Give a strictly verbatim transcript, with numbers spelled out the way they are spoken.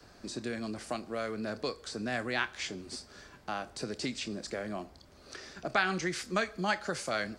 are doing on the front row and their books and their reactions uh, to the teaching that's going on. A boundary microphone